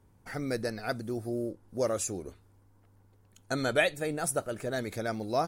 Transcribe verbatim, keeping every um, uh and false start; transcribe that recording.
محمدا عبده ورسوله. أما بعد، فإن أصدق الكلام كلام الله،